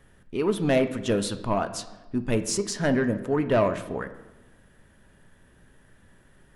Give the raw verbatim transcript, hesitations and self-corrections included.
It was made for Joseph Potts, who paid six hundred forty dollars for it.